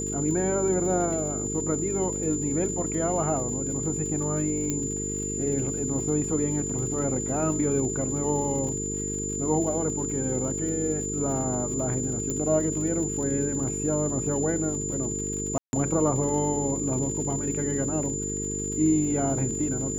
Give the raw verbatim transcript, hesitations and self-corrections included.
a mí me ha de verdad sorprendido el nivel porque ha bajado, ¿no? Yo no sé si es que no hay, eh, no se hizo bien el proceso de recambio, de buscar nuevos, nuevos jugadores, porque de verdad que la, la generación dorada que tuvieron fue demasiado, demasiado buena. Bueno, para muestra las dos, las dos Copas América que ganaron, y a Argentina, ¿no?